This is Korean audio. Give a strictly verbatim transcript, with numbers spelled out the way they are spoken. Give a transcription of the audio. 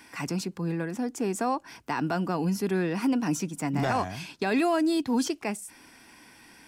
가정식 보일러를 설치해서 난방과 온수를 하는 방식이잖아요. 네. 연료원이 도시가스.